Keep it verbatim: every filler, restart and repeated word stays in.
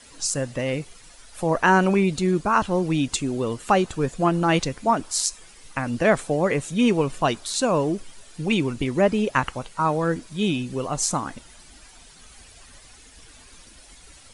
said they, for an we do battle, we two will fight with one knight at once, and therefore if ye will fight so, we will be ready at what hour ye will assign.